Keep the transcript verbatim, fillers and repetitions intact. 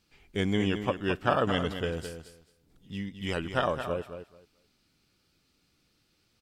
And then when your, your power manifests, you, you have your powers, right?